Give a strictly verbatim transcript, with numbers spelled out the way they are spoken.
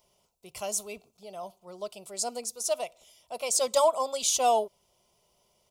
because we, you know, we're looking for something specific. Okay, so don't only show